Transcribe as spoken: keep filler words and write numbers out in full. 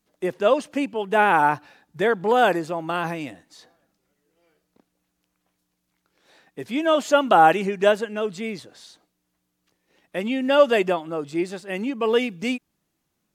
if those people die, their blood is on my hands. If you know somebody who doesn't know Jesus, and you know they don't know Jesus, and you believe deep